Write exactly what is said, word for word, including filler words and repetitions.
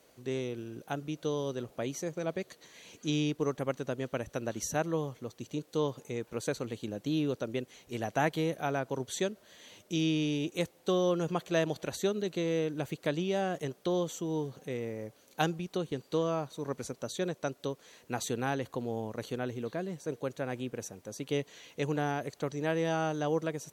del ámbito de los países de la P E C y por otra parte también para estandarizar los, los distintos eh, procesos legislativos, también el ataque a la corrupción. Y esto no es más que la demostración de que la Fiscalía en todos sus eh, ámbitos y en todas sus representaciones, tanto nacionales como regionales y locales, se encuentran aquí presentes. Así que es una extraordinaria labor la que se